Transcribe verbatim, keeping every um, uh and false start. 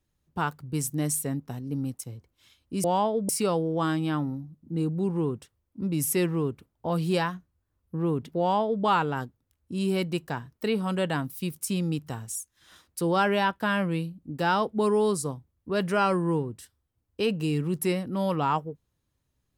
Park Business Center Limited, isi ọwụwa anyanwụ Negbu Road, Mbaise Road, Ọhịa Road. Kwụọ ụgbọala ihe dịka three hundred fifty meters, tụgharịa aka nri gaa okporo ụzọ Federal Road, ị ga-erute n'ụlọ akwụkwọ